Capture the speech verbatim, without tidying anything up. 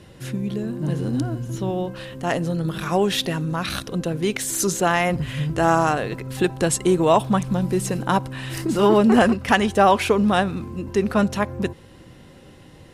fühle, also ne, so da in so einem Rausch der Macht unterwegs zu sein, mhm. da flippt das Ego auch manchmal ein bisschen ab, so und dann kann ich da auch schon mal den Kontakt mit